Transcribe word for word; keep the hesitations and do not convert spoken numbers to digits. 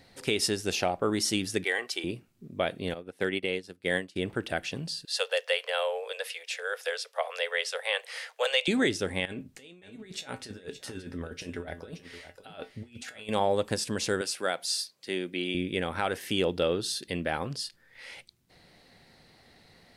In cases, the shopper receives the guarantee, but you know, the thirty days of guarantee and protections, so that they know in the future if there's a problem, they raise their hand. When they do raise their hand, they may reach out to the to the merchant directly. Uh, we train all the customer service reps to be, you know, how to field those inbounds.